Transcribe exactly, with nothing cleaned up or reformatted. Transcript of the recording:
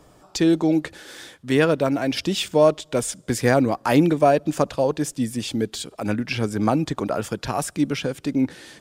Tilgung wäre dann ein Stichwort, das bisher nur Eingeweihten vertraut ist, die sich mit analytischer Semantik und Alfred Tarski beschäftigen.